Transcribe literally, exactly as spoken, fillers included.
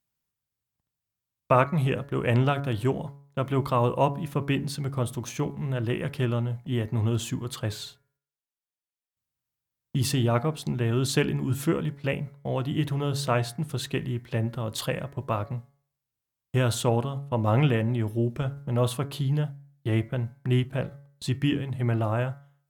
Bakken her blev anlagt af jord, der blev gravet op i forbindelse med konstruktionen af lagerkældrene i atten syvogtres. I C Jacobsen lavede selv en udførlig plan over de et hundrede og seksten forskellige planter og træer på bakken. Her er sorter fra mange lande i Europa, men også fra Kina, Japan, Nepal, Sibirien, Himalaya